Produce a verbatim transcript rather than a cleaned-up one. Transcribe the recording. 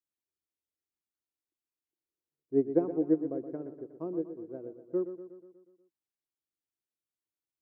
The example given by Chanakya Pandit is that a serpent